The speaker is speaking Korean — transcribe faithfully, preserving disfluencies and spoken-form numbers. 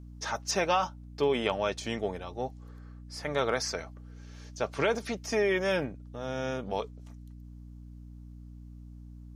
자체가 또 이 영화의 주인공이라고 생각을 했어요. 자, 브래드 피트는 음, 뭐